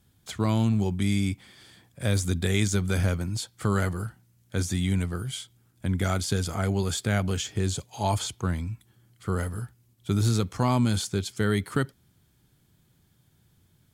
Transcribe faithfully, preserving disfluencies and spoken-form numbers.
throne will be as the days of the heavens, forever, as the universe. And God says, I will establish his offspring forever. So this is a promise that's very cryptic.